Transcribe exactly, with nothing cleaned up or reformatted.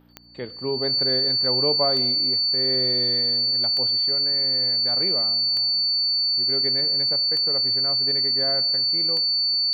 que el club entre, entre a Europa y, y esté en las posiciones de arriba, ¿no? Yo creo que en, en ese aspecto el aficionado se tiene que quedar tranquilo.